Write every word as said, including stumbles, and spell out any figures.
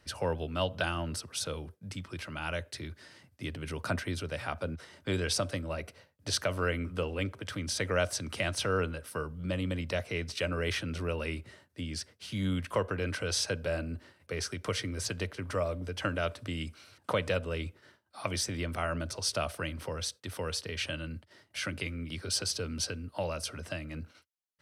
these horrible meltdowns that were so deeply traumatic to the individual countries where they happened. Maybe there's something like discovering the link between cigarettes and cancer, and that for many, many decades, generations really, these huge corporate interests had been basically pushing this addictive drug that turned out to be quite deadly. Obviously, the environmental stuff, rainforest deforestation and shrinking ecosystems and all that sort of thing. And